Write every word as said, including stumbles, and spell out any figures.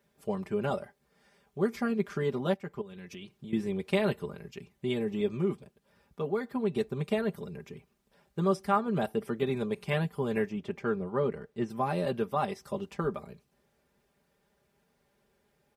form to another. We're trying to create electrical energy using mechanical energy, the energy of movement. But where can we get the mechanical energy? The most common method for getting the mechanical energy to turn the rotor is via a device called a turbine.